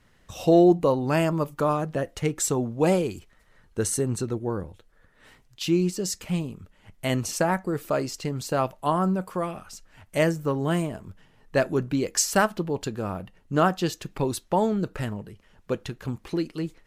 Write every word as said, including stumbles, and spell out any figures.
Behold the Lamb of God that takes away the sins of the world. Jesus came and sacrificed himself on the cross as the Lamb that would be acceptable to God, not just to postpone the penalty, but to completely